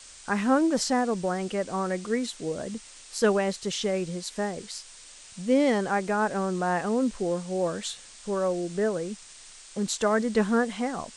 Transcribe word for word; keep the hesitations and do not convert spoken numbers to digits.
I hung the saddle blanket on a greasewood so as to shade his face. Then I got on my own poor horse, poor old Billy, and started to hunt help.